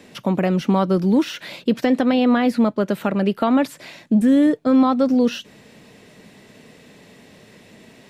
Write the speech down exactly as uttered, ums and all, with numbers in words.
Compramos moda de luxo e, portanto, também é mais uma plataforma de e-commerce de moda de luxo.